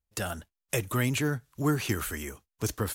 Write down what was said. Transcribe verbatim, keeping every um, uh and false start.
Done. At Grainger, we're here for you with professional